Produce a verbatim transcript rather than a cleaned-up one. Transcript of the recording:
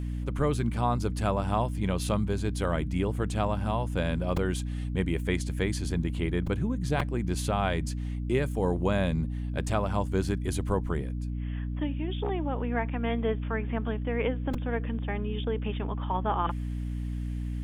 The pros and cons of telehealth, you know, some visits are ideal for telehealth and others, maybe a face-to-face is indicated, but who exactly decides if or when a telehealth visit is appropriate? So usually what we recommend is, for example, if there is some sort of concern, usually a patient will call the office